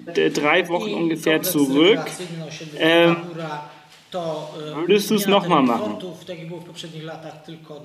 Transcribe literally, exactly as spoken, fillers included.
drei Wochen ungefähr zurück. Ähm, würdest du es nochmal machen?